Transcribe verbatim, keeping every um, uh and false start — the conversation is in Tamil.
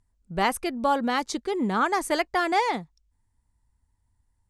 பாஸ்கெட்பால் மேட்சுக்கு நானா செலக்ட் ஆனேன்!